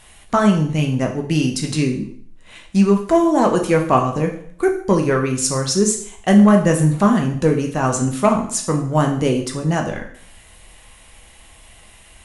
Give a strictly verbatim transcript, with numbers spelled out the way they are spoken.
fine thing that will be to do. You will fall out with your father, cripple your resources, and one doesn't find thirty thousand francs from one day to another.